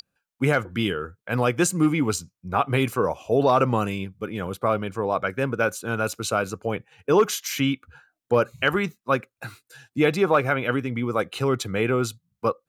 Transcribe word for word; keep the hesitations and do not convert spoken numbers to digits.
we have beer, and like this movie was not made for a whole lot of money, but you know, it was probably made for a lot back then, but that's, uh, that's besides the point. It looks cheap, but every, like the idea of like having everything be with like killer tomatoes, but